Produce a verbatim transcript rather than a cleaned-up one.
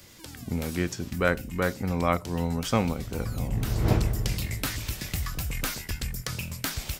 you know, get to back back in the locker room or something like that. Um,